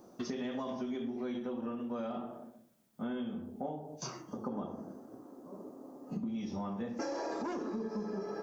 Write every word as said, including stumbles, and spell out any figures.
대체 내 마음속에 뭐가 있다고 그러는 거야? 아유, 어? 잠깐만. 기분이 이상한데?